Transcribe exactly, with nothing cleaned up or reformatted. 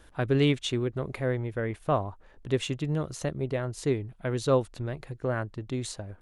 I believed she would not carry me very far, but if she did not set me down soon, I resolved to make her glad to do so.